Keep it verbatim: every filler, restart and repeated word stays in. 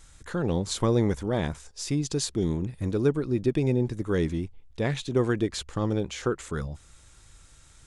The colonel, swelling with wrath, seized a spoon and, deliberately dipping it into the gravy, dashed it over Dick's prominent shirt frill.